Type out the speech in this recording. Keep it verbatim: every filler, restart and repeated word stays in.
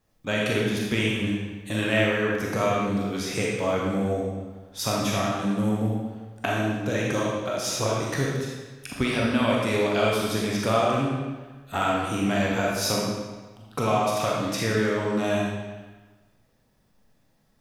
They could have just been in an area of the garden that was hit by more sunshine than normal, and they got uh, slightly cooked. We have no idea what else was in his garden. Um, he may have had some glass type material on there.